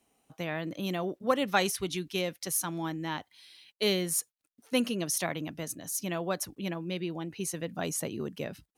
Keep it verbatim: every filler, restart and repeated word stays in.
there. And, you know, what advice would you give to someone that is thinking of starting a business? You know, what's, you know, maybe one piece of advice that you would give?